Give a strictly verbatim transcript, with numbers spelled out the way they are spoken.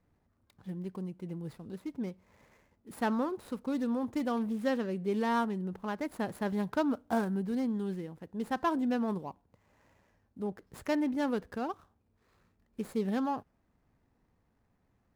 Je vais me déconnecter d'émotion de suite, mais ça monte, sauf qu'au lieu de monter dans le visage avec des larmes et de me prendre la tête, ça, ça vient comme euh, me donner une nausée en fait. Mais ça part du même endroit. Donc, scannez bien votre corps. Et c'est vraiment